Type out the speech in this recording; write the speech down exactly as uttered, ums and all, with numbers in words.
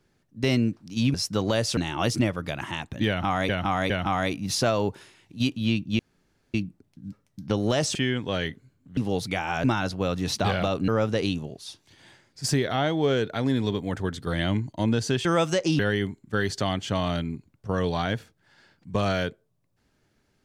then you the lesser now. It's never going to happen. Yeah. All right. Yeah, all right. Yeah. All right. So you you you, you the lesser you like evils guy might as well just stop yeah. voting of the evils. So see, I would I lean a little bit more towards Graham on this issue of the evil. Very very staunch on pro life, but